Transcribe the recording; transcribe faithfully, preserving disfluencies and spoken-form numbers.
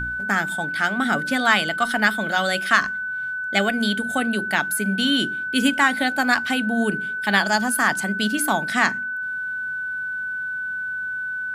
ต่างของทั้งมหาวิทยาลัยและก็คณะของเราเลยค่ะและวันนี้ทุกคนอยู่กับซินดี้ดิธิตา เครือรัตนไพบูลย์คณะรัฐศาสตร์ชั้นปีที่สองค่ะ